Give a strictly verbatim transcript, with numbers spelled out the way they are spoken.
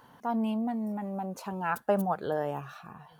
ตอนนี้มันมันมันชะงักไปหมดเลยอะค่ะ